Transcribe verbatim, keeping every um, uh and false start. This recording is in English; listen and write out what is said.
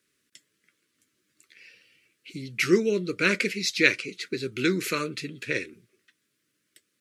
He drew on the back of his jacket with a blue fountain pen.